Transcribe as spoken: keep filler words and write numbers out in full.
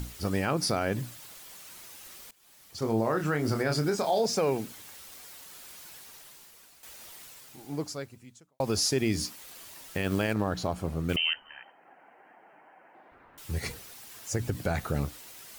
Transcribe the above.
is on the outside. So the large rings on the outside. This also looks like if you took all the cities and landmarks off of a middle. It's like the background.